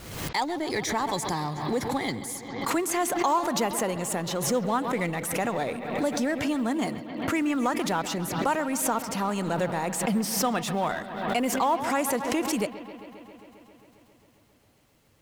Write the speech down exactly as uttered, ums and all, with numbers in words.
Elevate your travel style with Quince. Quince has all the jet-setting essentials you'll want for your next getaway, like European linen, premium luggage options, buttery soft Italian leather bags, and so much more. And is all priced at fifty to